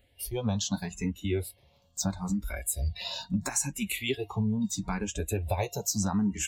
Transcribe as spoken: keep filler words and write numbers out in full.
für Menschenrechte in Kiew zweitausenddreizehn. Und das hat die queere Community beider Städte weiter zusammengeschweißt.